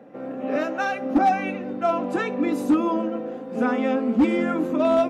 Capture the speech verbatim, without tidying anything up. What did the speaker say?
And I pray, don't take me soon, 'cause I am here for